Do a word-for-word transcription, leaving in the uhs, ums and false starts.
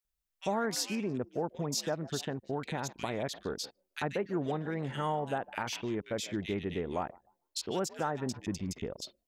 far exceeding the four point seven percent forecast by experts. I bet you're wondering how that actually affects your day-to-day life. So let's dive into the details.